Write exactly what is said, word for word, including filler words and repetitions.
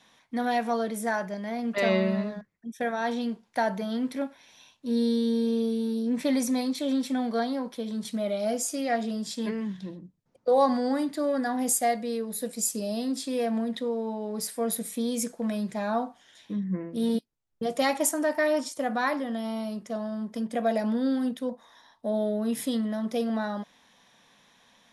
Não é valorizada, né, É. então enfermagem tá dentro, e infelizmente a gente não ganha o que a gente merece, a gente Uhum. doa muito, não recebe o suficiente, é muito esforço físico, mental, Uhum. e e até a questão da carga de trabalho, né, então tem que trabalhar muito, ou enfim, não tem uma